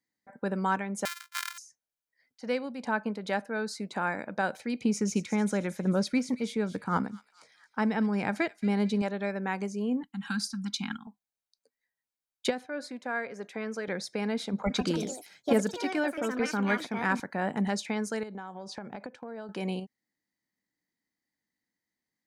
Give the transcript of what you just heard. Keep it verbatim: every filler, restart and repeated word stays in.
with a modern set. Today we'll be talking to Jethro Sutar about three pieces he translated for the most recent issue of The Common. I'm Emily Everett, managing editor of the magazine and host of the channel. Jethro Sutar is a translator of Spanish and Portuguese. He has a particular focus on works from Africa and has translated novels from Equatorial Guinea,